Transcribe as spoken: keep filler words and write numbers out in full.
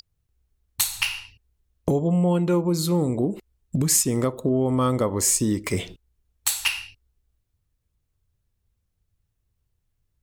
Obummonde obuzungu businga kuwooma nga busiike.